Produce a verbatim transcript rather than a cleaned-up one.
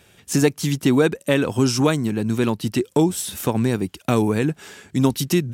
Ces activités web, elles, rejoignent la nouvelle entité Oath, formée avec A O L, une entité